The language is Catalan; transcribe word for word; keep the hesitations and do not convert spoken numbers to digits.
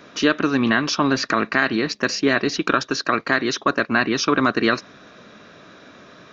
Ja predominants són les calcàries terciàries i crostes calcàries quaternàries sobre materials.